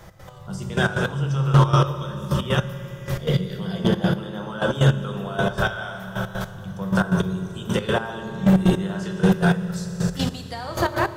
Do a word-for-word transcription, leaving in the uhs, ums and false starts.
Así que nada, tenemos un show renovado con energía, eh, un enamoramiento con Guadalajara importante, integral y de hace treinta años. ¿Invitados habrá?